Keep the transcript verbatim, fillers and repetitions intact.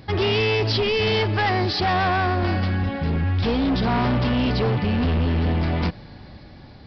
一起分享天长地久的